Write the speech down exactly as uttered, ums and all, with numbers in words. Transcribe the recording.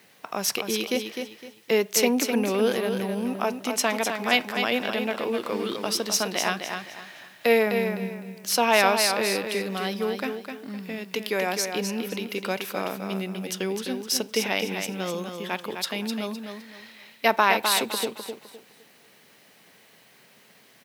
og skal, og skal ikke, ikke øh, tænke på noget eller nogen, og de tanker, der kommer ind, kommer ind, og dem, der går ud, går ud, og så er det sådan, det er. Øhm, så har jeg også øh, dyrket meget yoga. Mm. Øh, det gjorde jeg også inden, fordi det er godt for min endometriose, så det har jeg egentlig sådan været i ret god træning med. Jeg er bare ikke super god.